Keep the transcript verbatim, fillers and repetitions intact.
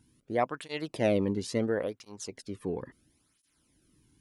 The opportunity came in December eighteen sixty-four.